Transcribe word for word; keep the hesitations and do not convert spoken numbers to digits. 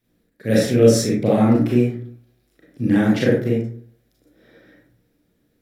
kreslil si plánky, náčrty.